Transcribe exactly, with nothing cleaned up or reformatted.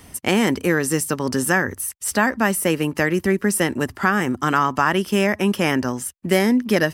and irresistible desserts. Start by saving thirty-three percent with Prime on all body care and candles. Then get a